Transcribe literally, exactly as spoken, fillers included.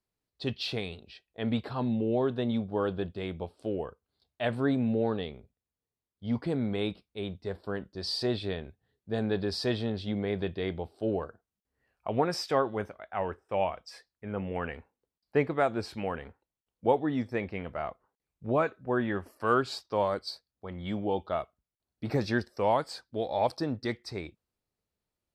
to change and become more than you were the day before. Every morning, you can make a different decision than the decisions you made the day before. I want to start with our thoughts in the morning. Think about this morning. What were you thinking about? What were your first thoughts when you woke up? Because your thoughts will often dictate